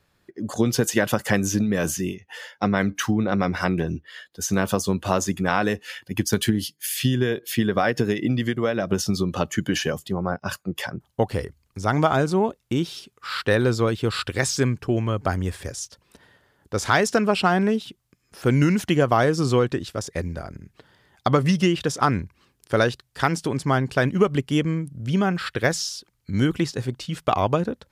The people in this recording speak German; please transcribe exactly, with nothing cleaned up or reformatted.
grundsätzlich einfach keinen Sinn mehr sehe an meinem Tun, an meinem Handeln. Das sind einfach so ein paar Signale. Da gibt's natürlich viele, viele weitere individuelle, aber das sind so ein paar typische, auf die man mal achten kann. Okay, sagen wir also, ich stelle solche Stresssymptome bei mir fest. Das heißt dann wahrscheinlich, vernünftigerweise sollte ich was ändern. Aber wie gehe ich das an? Vielleicht kannst du uns mal einen kleinen Überblick geben, wie man Stress möglichst effektiv bearbeitet?